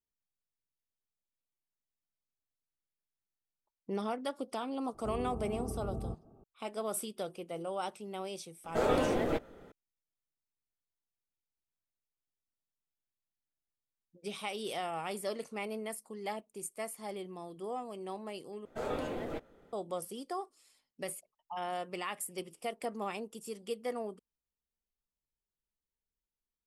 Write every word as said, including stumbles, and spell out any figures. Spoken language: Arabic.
النهارده كنت عامله مكرونه وبانيه وسلطه. حاجه بسيطه كده، اللي هو اكل نواشف على الوش. دي حقيقه، عايزه اقولك مع ان الناس كلها بتستسهل الموضوع وان هم يقولوا وبسيطه. بس آه بالعكس، دي بتكركب مواعين كتير جدا.